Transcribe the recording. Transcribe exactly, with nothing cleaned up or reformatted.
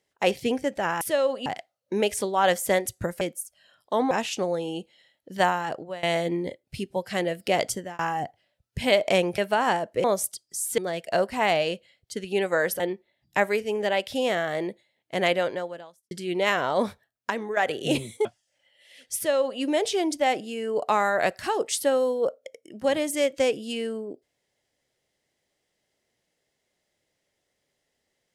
I think that that so yeah, makes a lot of sense. It's almost rationally that when people kind of get to that pit and give up, it almost seems like, okay, to the universe and everything that I can, and I don't know what else to do now. I'm ready. Mm. So you mentioned that you are a coach. So what is it that you